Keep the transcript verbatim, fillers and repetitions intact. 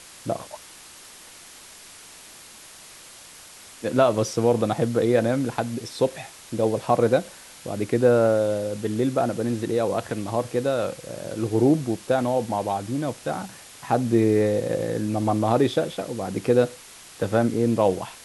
لا لا، بس برضه انا احب ايه انام لحد الصبح جو الحر ده، وبعد كده بالليل بقى انا بننزل ايه او اخر النهار كده آه، الغروب وبتاع، نقعد مع بعضينا وبتاع لحد آه، لما النهار يشقشق، وبعد كده انت فاهم ايه نروح.